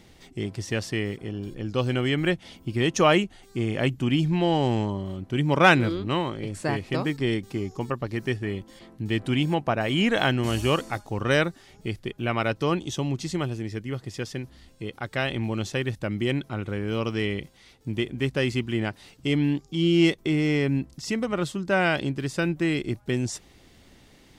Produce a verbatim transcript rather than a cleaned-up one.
eh, que se hace el, el dos de noviembre, y que de hecho hay eh, hay turismo turismo runner, mm, ¿no? Este, gente que, que compra paquetes de, de turismo para ir a Nueva York a correr este, la maratón, y son muchísimas las iniciativas que se hacen eh, acá en Buenos Aires también alrededor de, de, de esta disciplina. Eh, y eh, siempre me resulta interesante eh, pensar